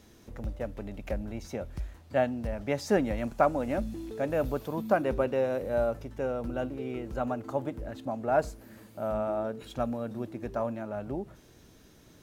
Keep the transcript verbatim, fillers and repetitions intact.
Kementerian Pendidikan Malaysia. Dan uh, biasanya yang pertamanya kerana berterutan daripada uh, kita melalui zaman covid sembilan belas uh, selama dua tiga tahun yang lalu,